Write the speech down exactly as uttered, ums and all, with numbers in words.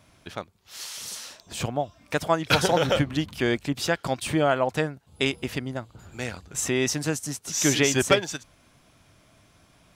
Les femmes. Sûrement. quatre-vingt-dix pour cent du public euh, Eclipsia, quand tu es à l'antenne, est, est féminin. Merde. C'est une statistique que j'ai. C'est pas une statistique.